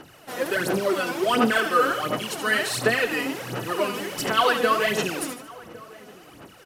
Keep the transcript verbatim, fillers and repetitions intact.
If there's more than one member of each branch standing, we're going to tally donations